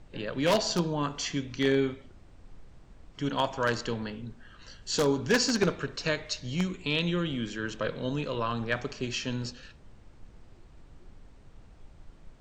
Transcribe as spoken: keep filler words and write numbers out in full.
Yeah, we also want to give do an authorized domain. So this is going to protect you and your users by only allowing the applications